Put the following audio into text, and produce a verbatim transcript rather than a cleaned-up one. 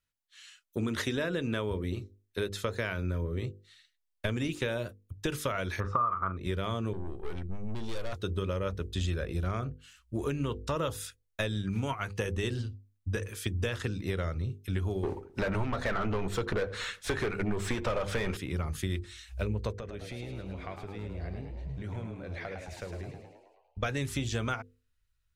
ومن خلال النووي الاتفاقية على النووي أمريكا بترفع الحصار عن إيران والمليارات الدولارات بتجي لإيران، وإنه الطرف المعتدل في الداخل الإيراني اللي هو لأن هم كان عندهم فكرة فكر إنه في طرفين في إيران، في المتطرفين المحافظين يعني اللي هم الحرس الثوري، وبعدين في جماعة